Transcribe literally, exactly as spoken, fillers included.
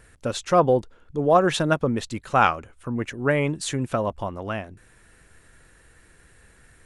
Thus troubled, the water sent up a misty cloud, from which rain soon fell upon the land.